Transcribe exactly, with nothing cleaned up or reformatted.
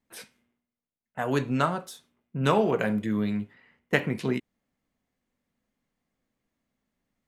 I would not know what I'm doing technically